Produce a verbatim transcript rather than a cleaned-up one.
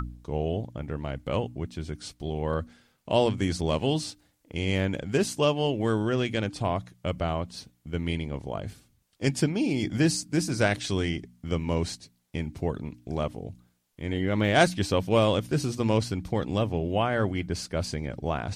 goal under my belt, which is explore all of these levels. And this level, we're really going to talk about the meaning of life. And to me, this this is actually the most important level. And you may ask yourself, well, if this is the most important level, why are we discussing it last?